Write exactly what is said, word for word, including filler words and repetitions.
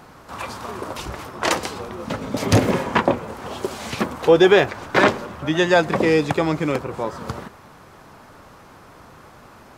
Oh Debe, digli agli altri che giochiamo anche noi per posto.